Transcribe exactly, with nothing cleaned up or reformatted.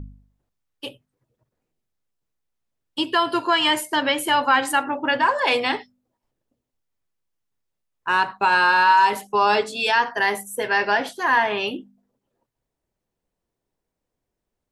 E- Então, tu conhece também Selvagens à Procura da Lei, né? Rapaz, pode ir atrás que você vai gostar, hein?